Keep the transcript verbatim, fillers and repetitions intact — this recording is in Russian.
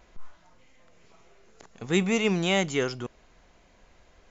выбери мне одежду